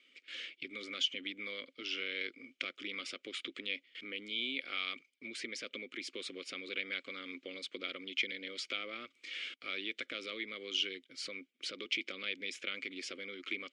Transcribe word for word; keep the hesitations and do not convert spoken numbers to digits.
Jednoznačne vidno, že tá klíma sa postupne mení a musíme sa tomu prispôsobovať, samozrejme, ako nám poľnohospodárom nič iné neostáva. A je taká zaujímavosť, že som sa dočítal na jednej stránke, kde sa venujú klíma